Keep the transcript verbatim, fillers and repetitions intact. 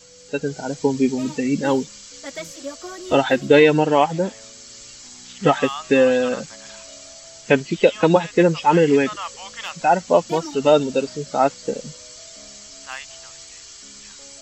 ستات انت عارفهم بيبقوا متضايقين قوي. راحت جايه مره واحده، راحت آه كان في كام واحد كده مش عامل الواجب. انت عارف بقى في مصر بقى المدرسين ساعات